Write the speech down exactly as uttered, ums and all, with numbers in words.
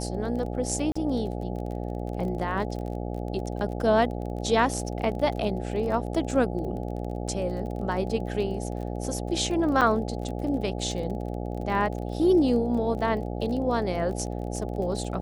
Jackson on the preceding evening, and that it occurred just at the entry of the dragoon, till by degrees suspicion amounted to conviction that he knew more than anyone else supposed of